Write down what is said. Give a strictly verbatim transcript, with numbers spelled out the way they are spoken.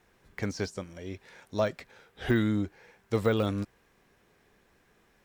consistently, like who the villain